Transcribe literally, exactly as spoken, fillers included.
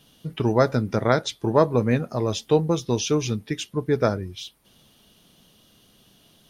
S'han trobat enterrats probablement a les tombes dels seus antics propietaris.